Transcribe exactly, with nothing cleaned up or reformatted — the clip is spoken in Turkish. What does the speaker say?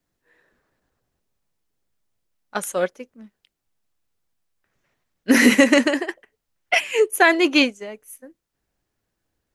Asortik mi? Sen ne giyeceksin?